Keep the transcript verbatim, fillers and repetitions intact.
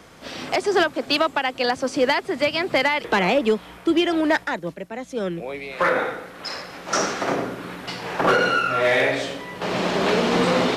Este es el objetivo para que la sociedad se llegue a enterar. Para ello, tuvieron una ardua preparación. Muy bien. Eso.